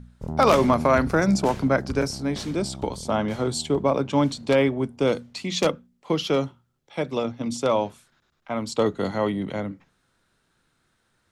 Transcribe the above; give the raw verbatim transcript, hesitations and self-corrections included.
Hello, my fine friends. Welcome back to Destination Discourse. I'm your host, Stuart Butler, joined today with the t-shirt pusher peddler himself, Adam Stoker. How are you, Adam?